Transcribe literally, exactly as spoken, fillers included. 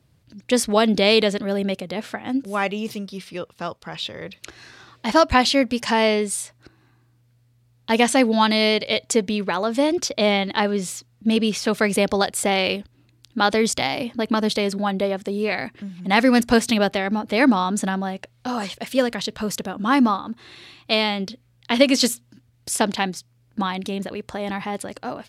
just one day doesn't really make a difference. Why do you think you feel felt pressured? I felt pressured because I guess I wanted it to be relevant, and I was maybe, so for example, let's say Mother's Day. Like Mother's Day is one day of the year, mm-hmm. and everyone's posting about their their moms, and I'm like, oh, I, I feel like I should post about my mom. And I think it's just sometimes mind games that we play in our heads, like, oh, if